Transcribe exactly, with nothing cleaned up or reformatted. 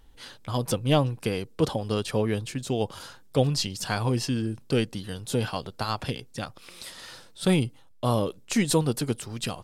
然后怎么样给不同的球员去做攻击才会是对敌人最好的搭配这样。所以呃，剧中的这个主角